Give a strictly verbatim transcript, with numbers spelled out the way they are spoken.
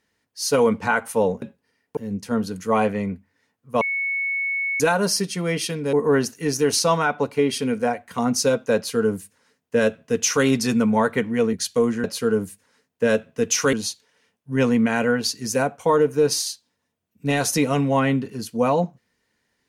so impactful in terms of driving volume. Is that a situation that, or is, is there some application of that concept that sort of, that the trades in the market really exposure, that sort of, that the trades really matters? Is that part of this nasty unwind as well?